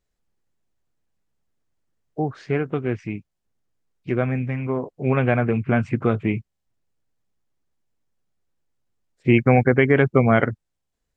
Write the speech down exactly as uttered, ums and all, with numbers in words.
Uh, cierto que sí. Yo también tengo unas ganas de un plancito así. Sí, como que te quieres tomar.